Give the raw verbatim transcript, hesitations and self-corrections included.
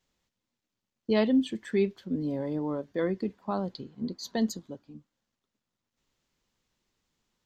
The items retrieved from the area were of very good quality and expensive looking.